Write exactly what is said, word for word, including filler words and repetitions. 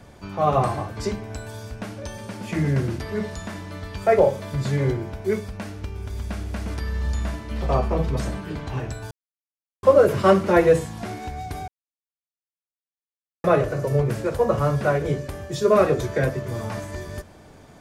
はち、きゅう、最後じゅう。肩温まってきましたね。はい。今度はですね、反対です。回りやったと思うんですが、今度は反対に後ろ回りをじゅっかいやっていきます。